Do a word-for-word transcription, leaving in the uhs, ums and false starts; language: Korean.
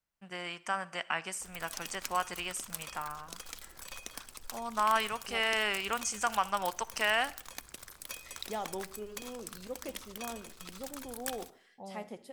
네, 일단은 네, 알겠습니다. 결제 도와드리겠습니다. 어, 나 야, 이렇게 이런 진상 만나면 어떡해? 야, 너 그래도 이렇게 진한 이 정도로 잘 어, 대처